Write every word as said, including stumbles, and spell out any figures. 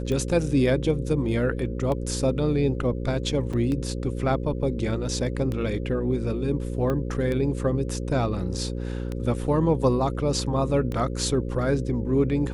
Just as the edge of the mere, it dropped suddenly into a patch of reeds to flap up again a second later with a limp form trailing from its talons. The form of a luckless mother duck surprised in brooding